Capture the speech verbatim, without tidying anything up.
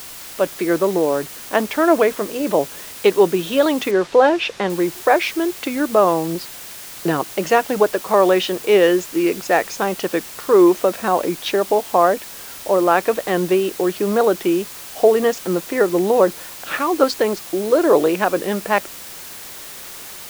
But fear the Lord, and turn away from evil. It will be healing to your flesh and refreshment to your bones. Now, exactly what the correlation is, the exact scientific proof of how a cheerful heart, or lack of envy, or humility, holiness, and the fear of the Lord, how those things literally have an impact